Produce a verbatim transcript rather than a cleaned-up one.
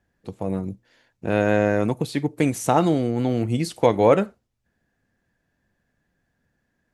Tô falando. É, eu não consigo pensar num, num risco agora.